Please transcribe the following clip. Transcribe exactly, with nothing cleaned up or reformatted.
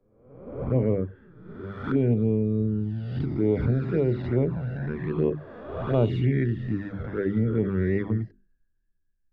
だから、いや、あの、ちょっと話は違うんだけど、まあ、シーエルシーから今からの英語に